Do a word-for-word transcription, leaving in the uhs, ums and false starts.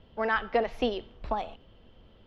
we're not going to see playing.